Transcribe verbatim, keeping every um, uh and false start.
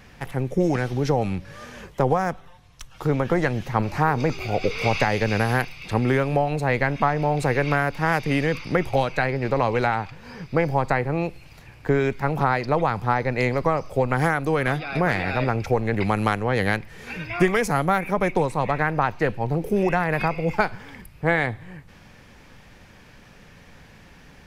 ทั้งคู่นะคุณผู้ชมแต่ว่าคือมันก็ยังทำท่าไม่พออกพอใจกันนะฮะชำเลืองมองใส่กันไปมองใส่กันมาท่าทีไม่ไม่พอใจกันอยู่ตลอดเวลาไม่พอใจทั้งคือทั้งพายระหว่างพายกันเองแล้วก็คนมาห้ามด้วยนะแหมกำลังชนกันอยู่มันๆว่าอย่างนั้นจึงไม่สามารถเข้าไปตรวจสอบอาการบาดเจ็บของทั้งคู่ได้นะครับเพราะว่าแหม